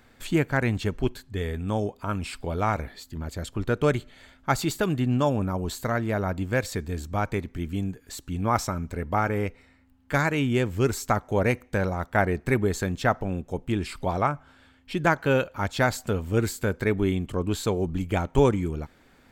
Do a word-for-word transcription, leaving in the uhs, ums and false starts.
Fiecare început de nou an școlar, stimați ascultători, asistăm din nou în Australia la diverse dezbateri privind spinoasa întrebare: care e vârsta corectă la care trebuie să înceapă un copil școala și dacă această vârstă trebuie introdusă obligatoriu la